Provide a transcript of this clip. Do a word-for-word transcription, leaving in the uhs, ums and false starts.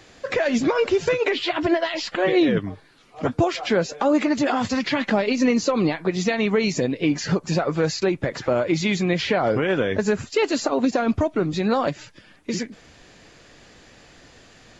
Look at his monkey fingers jabbing at that screen. Preposterous. Oh, we're going to do it after the track. He's an insomniac, which is the only reason he's hooked us up with a sleep expert. He's using this show. Really? As a, yeah, to solve his own problems in life. He's...